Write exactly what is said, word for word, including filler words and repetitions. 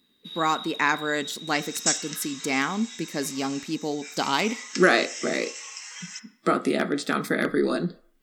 brought the average life expectancy down because young people died. Right, right. Brought the average down for everyone.